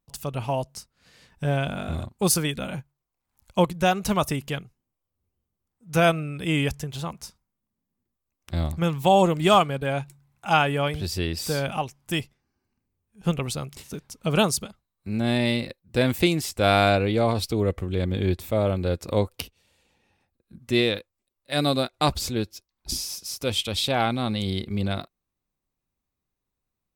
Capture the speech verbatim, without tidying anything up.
för det hat eh, ja. och så vidare. Och den tematiken, den är ju jätteintressant. Ja. Men vad de gör med det är jag Precis. inte alltid hundra procent överens med. Nej, den finns där och jag har stora problem med utförandet, och det en av de absolut största kärnan i mina